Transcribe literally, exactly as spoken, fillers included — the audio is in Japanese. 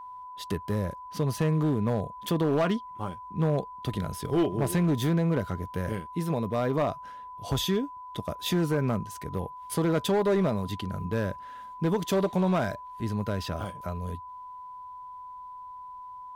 してて、その遷宮のちょうど終わりの時なんですよ。はい、まあ、遷宮じゅうねんぐらいかけて、ええ、出雲の場合は補修とか修繕なんですけど、それがちょうど今の時期なんで、で、僕ちょうどこの前、出雲大社、はい、あの、